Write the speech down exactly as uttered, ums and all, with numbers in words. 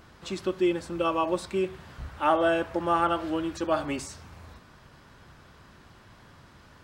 čistoty, nesundává vosky, ale pomáhá nám uvolnit třeba hmyz.